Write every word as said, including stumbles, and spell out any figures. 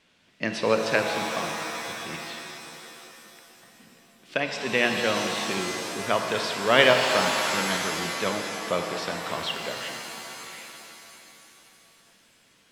And so let's have some fun with these. Thanks to Dan Jones, who, who helped us right up front. Remember, we don't focus on cost reduction.